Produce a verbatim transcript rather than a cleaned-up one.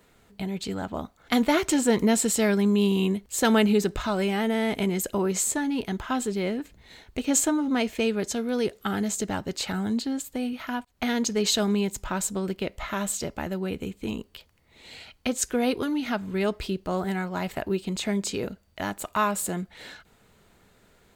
energy level. And that doesn't necessarily mean someone who's a Pollyanna and is always sunny and positive, because some of my favorites are really honest about the challenges they have, and they show me it's possible to get past it by the way they think. It's great when we have real people in our life that we can turn to. That's awesome.